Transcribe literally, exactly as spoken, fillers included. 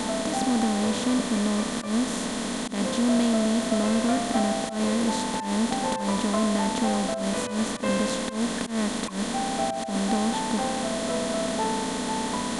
This moderation allows that you may live longer and acquire strength to enjoy natural blessings and the strong character from those who